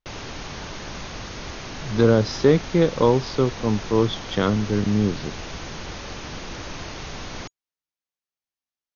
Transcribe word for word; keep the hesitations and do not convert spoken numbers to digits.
Draeseke also composed chamber music.